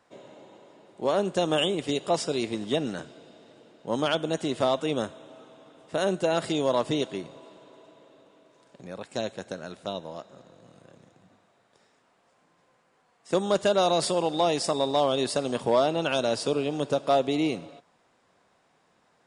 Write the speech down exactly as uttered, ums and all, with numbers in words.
وأنت معي في قصري في الجنة ومع ابنتي فاطمة، فأنت أخي ورفيقي. يعني ركاكة الألفاظ. يعني ثم تلا رسول الله صلى الله عليه وسلم إخوانا على سرر متقابلين.